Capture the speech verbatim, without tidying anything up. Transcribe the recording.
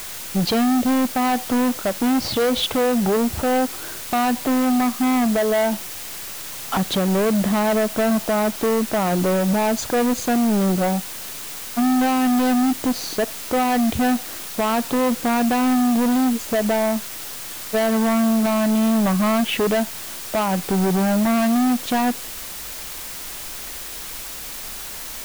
जंघे पातु कपिश्रेष्ठो गुल्फो पातु महाबलः अचलोद्धारकः पातु पादो भास्कर सन्निभः अंगान्यमितु सत्वाढ्य पातु पादांगुली सदा सर्वांगानि महाशुरः पातु रोमाणि चात्